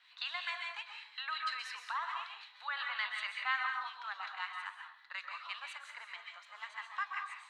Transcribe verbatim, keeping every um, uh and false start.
Tranquilamente, Lucho y su padre vuelven al cercado junto a la casa. Recogen los excrementos de las alpacas.